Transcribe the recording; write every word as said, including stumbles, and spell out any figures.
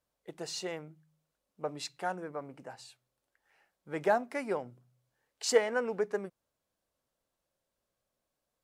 את השם במשכן ובמקדש. וגם כיום, כשאין לנו בית המקדש,